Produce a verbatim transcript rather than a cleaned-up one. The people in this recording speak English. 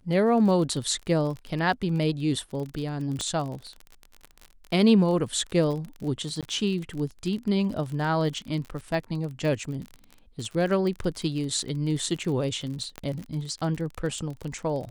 Narrow modes of skill cannot be made useful beyond themselves. Any mode of skill which is achieved with deepening of knowledge and perfecting of judgment is readily put to use in new situations and is under personal control.